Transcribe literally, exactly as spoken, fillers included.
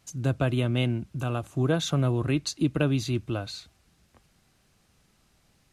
d'apariament de la fura són avorrits i previsibles.